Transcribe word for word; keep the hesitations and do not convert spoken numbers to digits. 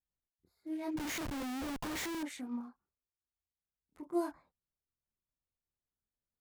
虽然不是很明白发生了什么，不过